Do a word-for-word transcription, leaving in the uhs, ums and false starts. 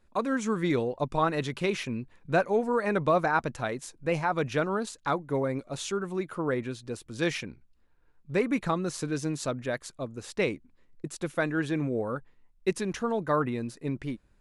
Others reveal, upon education, that over and above appetites, they have a generous, outgoing, assertively courageous disposition. They become the citizen subjects of the state, its defenders in war, its internal guardians in peace.